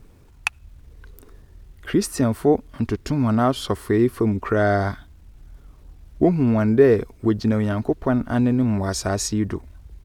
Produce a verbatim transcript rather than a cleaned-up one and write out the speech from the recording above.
Christianfo ntoto wɔn asɔfo fam koraa. Wohu wɔn dɛ wogyina Onyankopɔn anenem wɔ asase yi do.